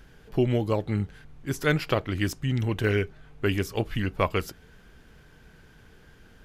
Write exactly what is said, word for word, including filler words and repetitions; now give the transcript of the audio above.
Pomogarten ist ein stattliches Bienenhotel, welches auf Vielfaches